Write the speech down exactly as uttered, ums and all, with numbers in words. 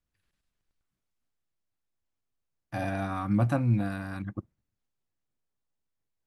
آه، عامة. آه، أنا كنت